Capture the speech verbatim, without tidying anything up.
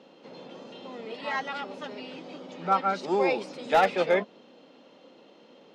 Hindi lang ako sabihin. Bakit? Ooh, Joshua heard